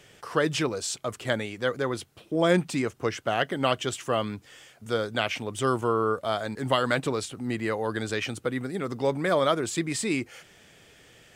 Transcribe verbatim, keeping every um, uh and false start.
credulous of Kenney. There, there was plenty of pushback, and not just from the National Observer uh, and environmentalist media organizations, but even, you know, the Globe and Mail and others, C B C.